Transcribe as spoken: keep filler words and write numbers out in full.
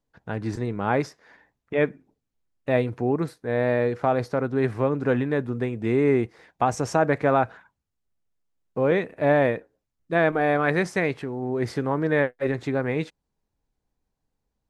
na Disney+. E é, é Impuros, é, fala a história do Evandro ali, né, do Dendê, passa, sabe, aquela... Oi? É, é, é mais recente, o, esse nome, né, é de antigamente.